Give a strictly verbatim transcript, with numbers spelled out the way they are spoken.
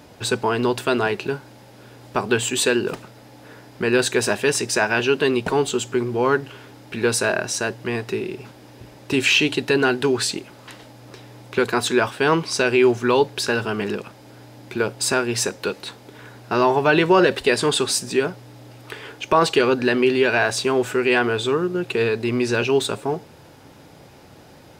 je sais pas, une autre fenêtre là, par-dessus celle-là. Mais là, ce que ça fait, c'est que ça rajoute un icône sur Springboard, puis là, ça, ça te met tes, tes fichiers qui étaient dans le dossier. Puis là, quand tu le refermes, ça réouvre l'autre, puis ça le remet là. Puis là, ça reset tout. Alors, on va aller voir l'application sur Cydia. Je pense qu'il y aura de l'amélioration au fur et à mesure, là, que des mises à jour se font.